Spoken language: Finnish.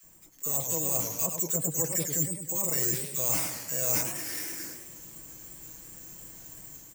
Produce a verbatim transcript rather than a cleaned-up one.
Taas ollaan Hattutempo-podcastin pariikkaa. Ja